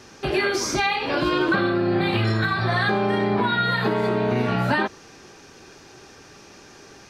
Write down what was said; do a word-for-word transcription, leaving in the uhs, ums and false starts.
You say my name, I love the one.